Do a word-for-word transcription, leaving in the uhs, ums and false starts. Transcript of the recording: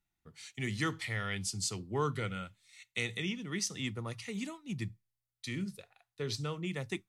or, you know, your parents. And so we're going to, and, and even recently you've been like, hey, you don't need to do that. There's no need. I think